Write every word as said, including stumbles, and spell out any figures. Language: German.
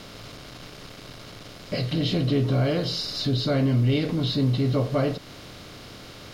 Etliche Details zu seinem Leben sind jedoch weiter